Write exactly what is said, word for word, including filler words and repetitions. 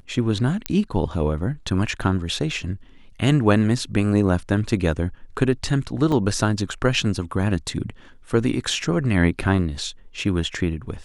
She was not equal, however, to much conversation, and when Miss Bingley left them together, could attempt little besides expressions of gratitude for the extraordinary kindness she was treated with.